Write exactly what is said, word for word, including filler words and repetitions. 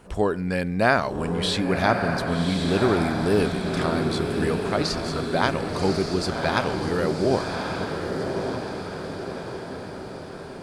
important than now when you see what happens when we literally live in times of real crisis, a battle. COVID was a battle. We were at war.